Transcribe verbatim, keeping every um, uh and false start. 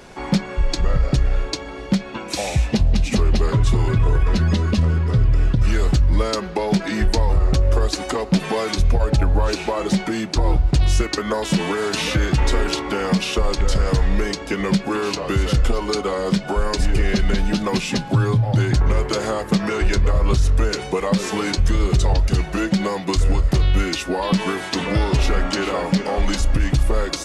Straight back to it though. Yeah, Lambo Evo. Press a couple buttons, parked it right by the speedboat. Sipping on some rare shit. Touchdown, shot town, mink in the rear, bitch. Colored eyes, brown skin, and you know she real thick. Another half a million dollars spent, but I sleep good. Talking big numbers with the bitch while I grip the wood. Check it out, only speak facts.